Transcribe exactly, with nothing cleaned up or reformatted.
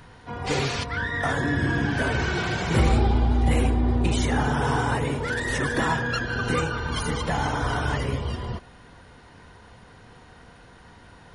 अंदर मेरे इशारे झुकाते सितारे